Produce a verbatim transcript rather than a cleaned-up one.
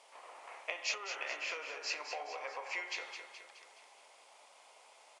and children ensure that Singapore will have a future.